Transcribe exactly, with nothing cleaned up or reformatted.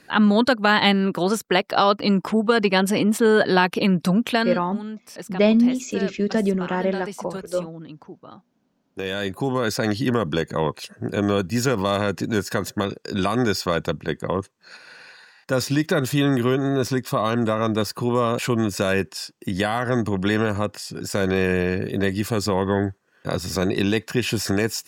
Am Montag war ein großes Blackout in Kuba, die ganze Insel lag im Dunkeln. Però Danny si rifiuta di onorare l'accordo. Naja, in Kuba ist eigentlich immer Blackout. Nur dieser war halt jetzt ganz mal landesweiter Blackout. Das liegt an vielen Gründen. Es liegt vor allem daran, dass Kuba schon seit Jahren Probleme hat, seine Energieversorgung, also sein elektrisches Netz